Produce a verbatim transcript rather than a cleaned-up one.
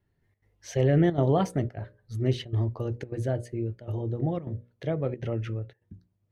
Селянина-власника, знищеного колективізацією та голодомором, треба відроджувати.